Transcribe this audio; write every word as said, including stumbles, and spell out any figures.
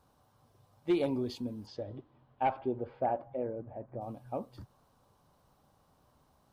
the Englishman said, after the fat Arab had gone out.